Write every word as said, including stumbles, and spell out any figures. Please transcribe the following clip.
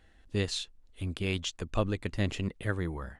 This engaged the public attention everywhere.